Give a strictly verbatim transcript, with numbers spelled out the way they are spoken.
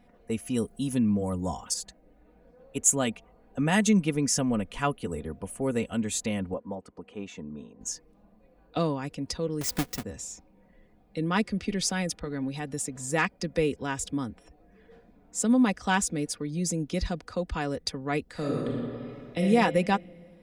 they feel even more lost. It's like, imagine giving someone a calculator before they understand what multiplication means. Oh, I can totally speak to this. In my computer science program, we had this exact debate last month. Some of my classmates were using GitHub Copilot to write code. And yeah, they got